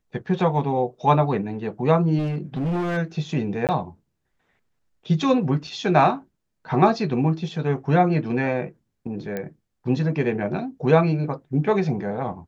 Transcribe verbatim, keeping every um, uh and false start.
대표적으로 보완하고 있는 게 고양이 눈물 티슈인데요. 기존 물티슈나 강아지 눈물 티슈를 고양이 눈에 이제 문지르게 되면은 고양이가 눈병이 생겨요.